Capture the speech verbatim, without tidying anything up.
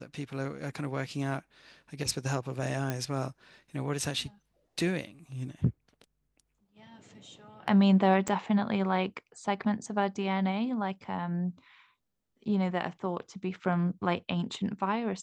that people are, are kind of working out, I guess, with the help of A I as well, you know, what it's actually doing, you know. Yeah, for sure. I mean, there are definitely like segments of our D N A, like, um, you know, that are thought to be from like ancient viruses